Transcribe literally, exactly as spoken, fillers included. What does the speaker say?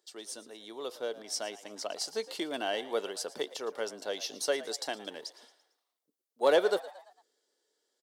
recently, you will have heard me say things like, so the Q and A, whether it's a picture or a presentation, say there's ten minutes. Whatever the